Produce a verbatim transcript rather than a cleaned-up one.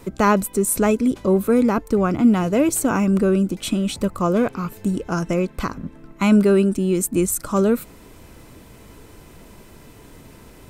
the tabs to slightly overlap to one another, so I'm going to change the color of the other tab. I'm going to use this color